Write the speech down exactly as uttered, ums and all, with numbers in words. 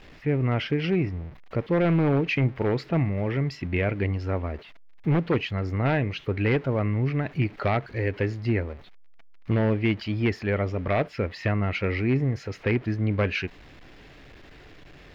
в нашей жизни, которое мы очень просто можем себе организовать. Мы точно знаем, что для этого нужно и как это сделать. Но ведь если разобраться, вся наша жизнь состоит из небольших